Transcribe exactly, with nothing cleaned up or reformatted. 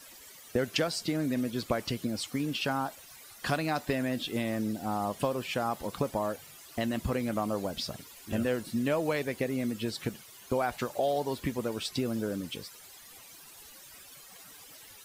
They're just stealing the images by taking a screenshot, cutting out the image in uh, Photoshop or clip art, and then putting it on their website. Yeah. And there's no way that Getty Images could go after all those people that were stealing their images.